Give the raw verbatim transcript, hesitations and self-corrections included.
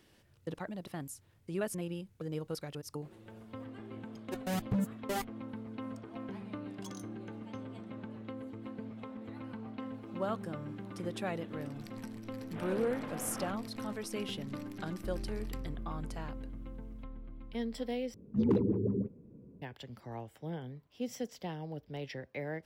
The Department of Defense, the U S Navy, or the Naval Postgraduate School. Welcome to the Trident Room, brewer of stout conversation, unfiltered and on tap. In today's Captain Carl Flynn, he sits down with Major Eric